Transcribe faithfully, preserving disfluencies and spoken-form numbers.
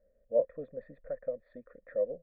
What was Missus Packard's secret trouble?